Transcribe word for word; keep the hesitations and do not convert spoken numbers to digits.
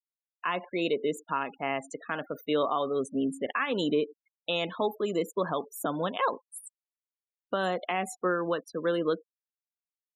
I created this podcast to kind of fulfill all those needs that I needed, and hopefully this will help someone else. But as for what to really look